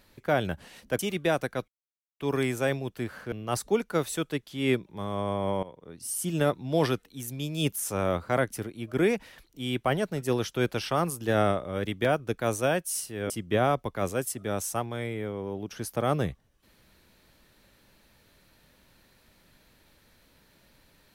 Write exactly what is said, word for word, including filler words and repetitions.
уникально. Так, те ребята, которые займут их, насколько все-таки э, сильно может измениться характер игры? И понятное дело, что это шанс для ребят доказать себя, показать себя с самой лучшей стороны.